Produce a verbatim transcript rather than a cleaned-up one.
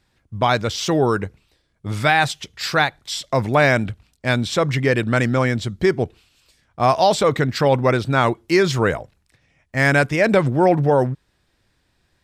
by the sword vast tracts of land and subjugated many millions of people, uh, also controlled what is now Israel. And at the end of World War